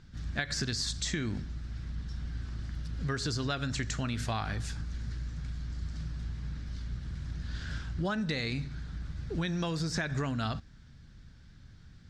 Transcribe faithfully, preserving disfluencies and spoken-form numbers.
Exodus two, verses eleven through twenty-five. One day, when Moses had grown up,